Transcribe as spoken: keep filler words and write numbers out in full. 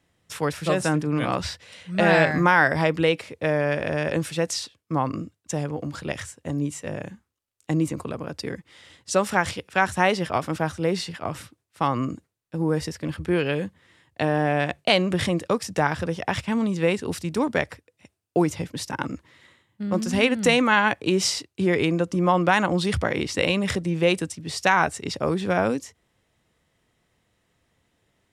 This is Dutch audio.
voor het verzet aan het doen was. Maar, uh, maar hij bleek uh, een verzetsman te hebben omgelegd en niet, uh, en niet een collaborateur. Dus dan vraag je, vraagt hij zich af en vraagt de lezer zich af van hoe heeft dit kunnen gebeuren? Uh, en begint ook te dagen dat je eigenlijk helemaal niet weet of die Thorbecke ooit heeft bestaan. Mm. Want het hele thema is hierin dat die man bijna onzichtbaar is. De enige die weet dat hij bestaat is Oswald.